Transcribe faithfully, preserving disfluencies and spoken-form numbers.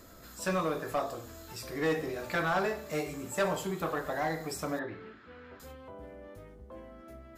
Se non l'avete fatto, iscrivetevi al canale e iniziamo subito a preparare questa meraviglia.